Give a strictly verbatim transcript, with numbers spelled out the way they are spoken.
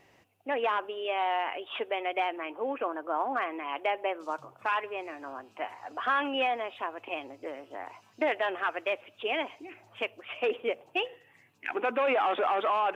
Nou ja, we uh, zijn daar mijn huis ondergang en uh, daar ben we wat ontvaardig en wat uh, behangen en zo wat heen. Dus, uh, dus dan hebben we dat vertellen, zeg maar zeggen. Ja, maar dat doe je als, als ouder.